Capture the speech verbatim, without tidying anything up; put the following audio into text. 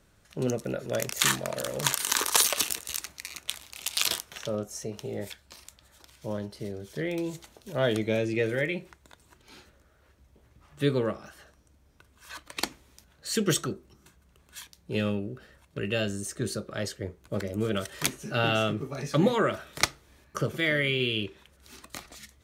I'm gonna open up mine tomorrow. So let's see here. One, two, three. All right, you guys, you guys ready? Vigoroth. Super Scoop. You know, what it does is it scoops up ice cream. Okay, moving on. Um, Amora. Clefairy.